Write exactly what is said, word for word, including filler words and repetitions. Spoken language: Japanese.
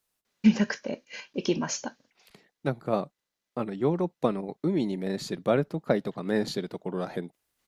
見たくて行きました。なんか、あの、ヨーロッパの海に面してる、バルト海とか面してるところらへん